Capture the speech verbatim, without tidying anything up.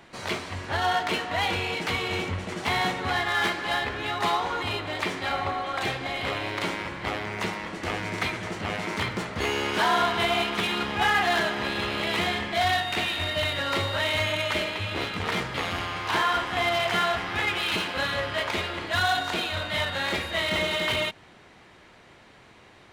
Love you, baby, and when I'm done, you won't even know her name. I'll make you proud of me in every little way. I'll say those pretty words that you know she'll never say.